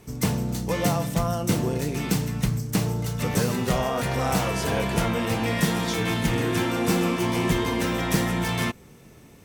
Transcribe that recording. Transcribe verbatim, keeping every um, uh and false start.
Well, I'll find a way, but them dark clouds, they're coming into view.